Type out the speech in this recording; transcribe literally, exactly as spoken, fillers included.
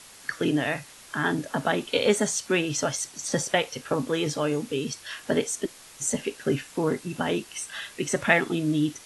cleaner and a bike. It is a spray, so I suspect it probably is oil based, but it's specifically for e-bikes because apparently you need